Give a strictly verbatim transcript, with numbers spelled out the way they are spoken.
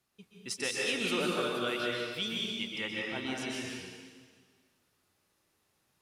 ist er ebenso erfolgreich wie in der nepalesischen.